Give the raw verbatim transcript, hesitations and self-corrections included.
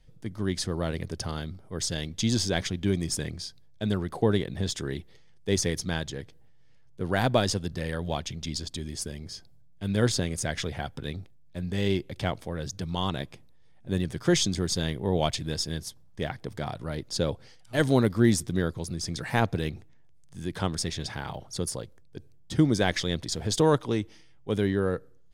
the Greeks who are writing at the time who are saying Jesus is actually doing these things, and they're recording it in history. They say it's magic. The rabbis of the day are watching Jesus do these things, and they're saying it's actually happening, and they account for it as demonic. And then you have the Christians who are saying, we're watching this, and it's the act of God, right? So everyone agrees that the miracles and these things are happening. The conversation is how. So it's like the tomb is actually empty. So historically, whether you're